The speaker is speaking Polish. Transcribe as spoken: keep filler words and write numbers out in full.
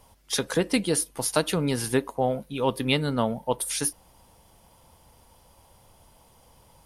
Czy krytyk jest postacią niezwykłą i odmienną od wszystkich?